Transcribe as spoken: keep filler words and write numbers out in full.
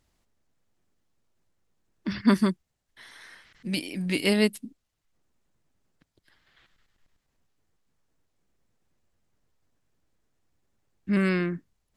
Bir, bir- evet. Hmm.